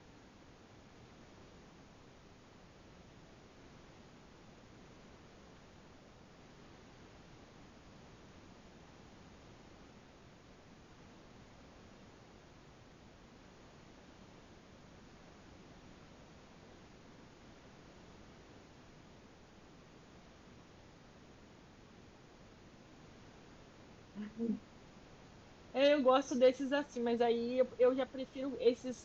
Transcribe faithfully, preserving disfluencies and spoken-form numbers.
É, eu gosto desses assim, mas aí eu, eu já prefiro esses